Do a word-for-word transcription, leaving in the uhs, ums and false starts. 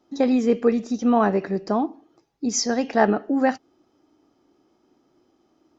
Radicalisé politiquement avec le temps, il se réclame ouvertement.